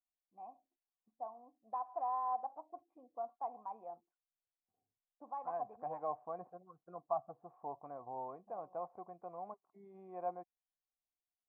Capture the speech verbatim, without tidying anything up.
né? Então, dá pra, dá pra curtir enquanto tá ali malhando. Tu vai na Ah, se academia? carregar o fone, você não, você não passa sufoco, né? Vou. Então, eu tava frequentando uma que era meio